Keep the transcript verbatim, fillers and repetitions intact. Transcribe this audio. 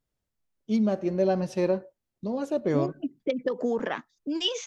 y me atiende la mesera, no va a ser peor. Ni se te ocurra, ni